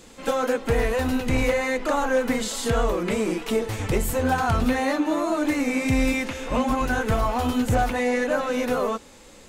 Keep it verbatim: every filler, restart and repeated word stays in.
তোর প্রেম দিয়ে কর বিশ্ব নিখিল ইসলামে মুরিদ, রমজানের ওই রোজ